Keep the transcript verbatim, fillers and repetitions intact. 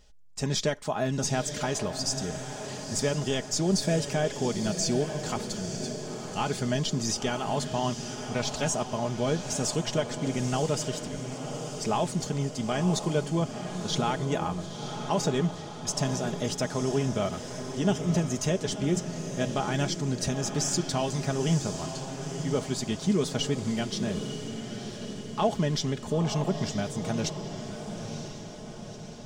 Tennis stärkt vor allem das Herz-Kreislauf-System. Es werden Reaktionsfähigkeit, Koordination und Kraft trainiert. Gerade für Menschen, die sich gerne auspowern oder Stress abbauen wollen, ist das Rückschlagspiel genau das Richtige. Das Laufen trainiert die Beinmuskulatur, das Schlagen die Arme. Außerdem ist Tennis ein echter Kalorienburner. Je nach Intensität des Spiels werden bei einer Stunde Tennis bis zu tausend Kalorien verbrannt. Überflüssige Kilos verschwinden ganz schnell. Auch Menschen mit chronischen Rückenschmerzen kann der